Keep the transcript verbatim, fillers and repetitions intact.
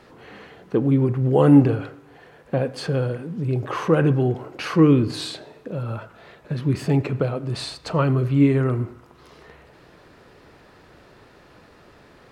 that we would wonder at uh, the incredible truths uh, as we think about this time of year and